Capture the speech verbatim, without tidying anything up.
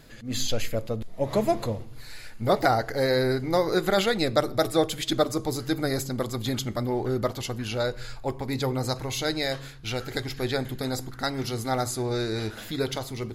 mistrza świata oko w oko. No tak, no wrażenie, bardzo oczywiście bardzo pozytywne. Jestem bardzo wdzięczny panu Bartoszowi, że odpowiedział na zaproszenie, że tak jak już powiedziałem tutaj na spotkaniu, że znalazł chwilę czasu, żeby